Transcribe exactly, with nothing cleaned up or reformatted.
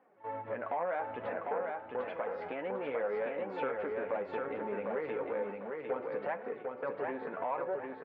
An R F detector works by scanning the area in search of devices emitting radio waves. Once detected, they'll produce an audible